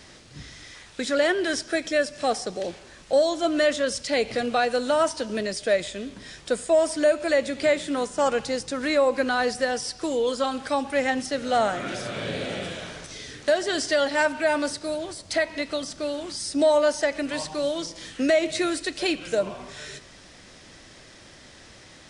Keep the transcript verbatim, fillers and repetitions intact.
We shall end as quickly as possible all the measures taken by the last administration to force local education authorities to reorganise their schools on comprehensive lines. Those who still have grammar schools, technical schools, smaller secondary schools may choose to keep them.